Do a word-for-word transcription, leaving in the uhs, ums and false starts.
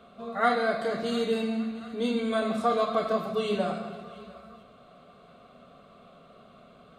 على كثير ممن خلق تفضيلا.